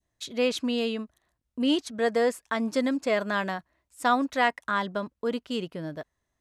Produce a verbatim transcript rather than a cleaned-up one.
രേഷ്മിയയും meet brothers അഞ്ജനും ചേർന്നാണ് sound track album ഒരുക്കിയിരിക്കുന്നത്.